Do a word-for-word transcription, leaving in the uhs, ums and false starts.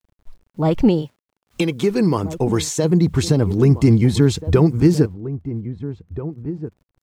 Like me. In a given month, like over seventy percent of LinkedIn users don't visit LinkedIn users don't visit